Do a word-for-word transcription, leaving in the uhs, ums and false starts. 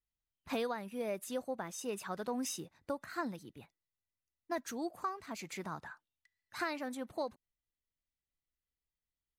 裴婉月几乎把谢桥的东西都看了一遍，那竹筐他是知道的，看上去破破